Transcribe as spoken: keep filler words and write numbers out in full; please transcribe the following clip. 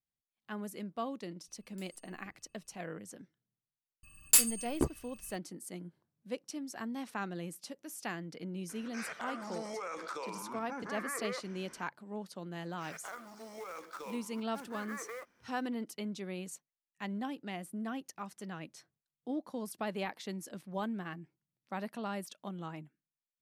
and was emboldened to commit an act of terrorism. In the days before the sentencing, victims and their families took the stand in New Zealand's High Court to describe the devastation the attack wrought on their lives. Losing loved ones, permanent injuries, and nightmares night after night, all caused by the actions of one man, radicalised online.